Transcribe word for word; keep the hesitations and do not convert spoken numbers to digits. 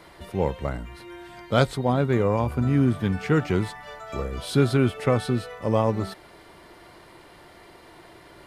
floor plans. That's why they are often used in churches where scissors trusses allow the